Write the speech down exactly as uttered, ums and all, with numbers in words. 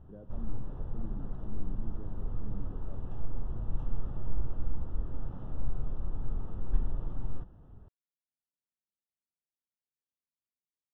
crea también una gasolina muy, muy buena en la economía local.